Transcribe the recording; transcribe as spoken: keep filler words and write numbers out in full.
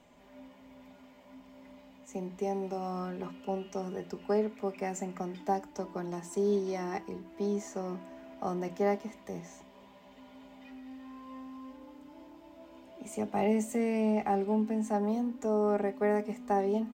sintiendo los puntos de tu cuerpo que hacen contacto con la silla, el piso o donde quiera que estés. Y si aparece algún pensamiento, recuerda que está bien.